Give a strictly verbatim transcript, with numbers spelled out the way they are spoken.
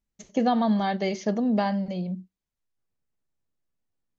Eski zamanlarda yaşadım, ben neyim?